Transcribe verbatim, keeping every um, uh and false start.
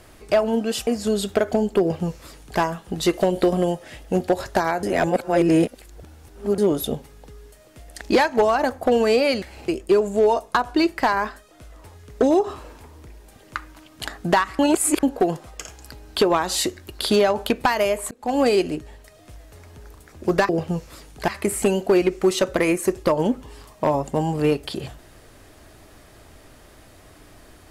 é um dos que mais uso para contorno, tá? De contorno importado, é a Moilê que eu uso. E agora, com ele, eu vou aplicar o Darkwing cinco, que eu acho que é o que parece com ele. O Dark, Dark cinco, ele puxa para esse tom. Ó, vamos ver aqui.